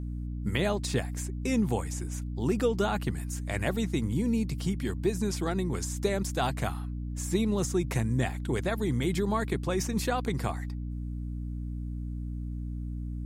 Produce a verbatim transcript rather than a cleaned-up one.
Mail checks, invoices, legal documents, and everything you need to keep your business running with Stamps dot com. Seamlessly connect with every major marketplace and shopping cart.